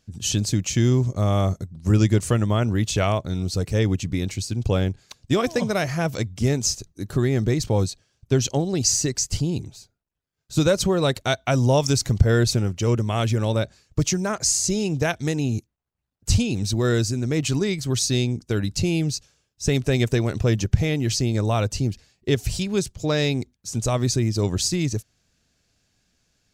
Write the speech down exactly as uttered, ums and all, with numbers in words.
Shin-Soo Choo, uh, a really good friend of mine, reached out and was like, hey, would you be interested in playing? The only oh. thing that I have against Korean baseball is there's only six teams. So that's where, like, I, I love this comparison of Joe DiMaggio and all that, but you're not seeing that many teams, whereas in the major leagues, we're seeing thirty teams. Same thing if they went and played Japan, you're seeing a lot of teams. If he was playing, since obviously he's overseas, if